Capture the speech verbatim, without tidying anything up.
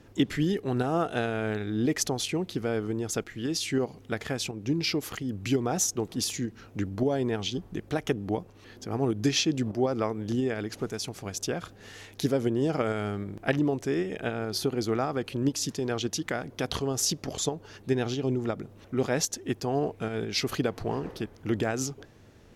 Et puis, on a euh, l'extension qui va venir s'appuyer sur la création d'une chaufferie biomasse, donc issue du bois énergie, des plaquettes de bois. C'est vraiment le déchet du bois lié à l'exploitation forestière qui va venir euh, alimenter euh, ce réseau-là avec une mixité énergétique à quatre-vingt-six pour cent d'énergie renouvelable. Le reste étant euh, chaufferie d'appoint, qui est le gaz.